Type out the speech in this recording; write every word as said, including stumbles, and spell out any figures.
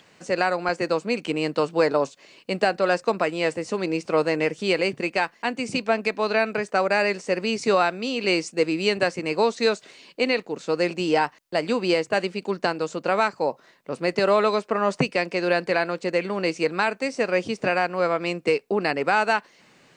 cancelaron más de dos mil quinientos vuelos. En tanto, las compañías de suministro de energía eléctrica anticipan que podrán restaurar el servicio a miles de viviendas y negocios en el curso del día. La lluvia está dificultando su trabajo. Los meteorólogos pronostican que durante la noche del lunes y el martes se registrará nuevamente una nevada